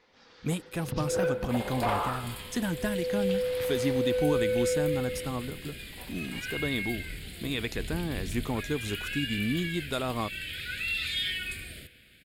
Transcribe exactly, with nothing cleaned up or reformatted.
Mais quand vous pensez à votre premier compte bancaire, tu sais, dans le temps à l'école, là, vous faisiez vos dépôts avec vos scènes dans la petite enveloppe, là. Hum, c'était bien beau. Mais avec le temps, ce vieux compte-là vous a coûté des milliers de dollars en